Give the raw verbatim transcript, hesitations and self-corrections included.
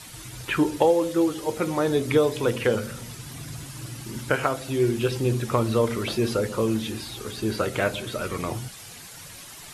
to all those open-minded girls like her, perhaps you just need to consult or see a psychologist or see a psychiatrist, I don't know.